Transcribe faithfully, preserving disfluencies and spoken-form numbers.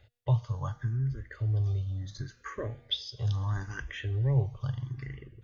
Bottle weapons are commonly used as props in live-action role-playing games.